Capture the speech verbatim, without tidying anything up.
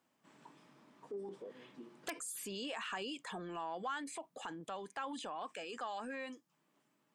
的士喺銅鑼灣福群道兜咗幾個圈